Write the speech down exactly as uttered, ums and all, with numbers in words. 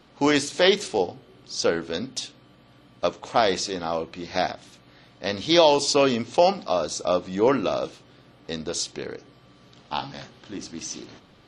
who is faithful servant of Christ in our behalf. And he also informed us of your love in the Spirit. Amen. Please be seated.